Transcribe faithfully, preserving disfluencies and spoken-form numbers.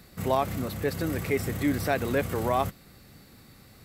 blocked from those pistons in case they do decide to lift or rock.